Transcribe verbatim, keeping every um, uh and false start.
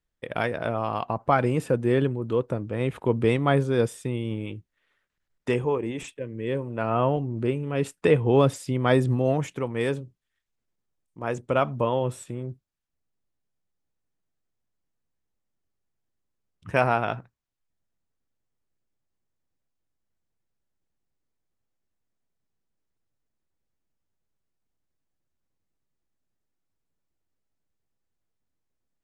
A, a- a aparência dele mudou também, ficou bem mais assim, terrorista mesmo, não, bem mais terror assim, mais monstro mesmo, mais brabão assim.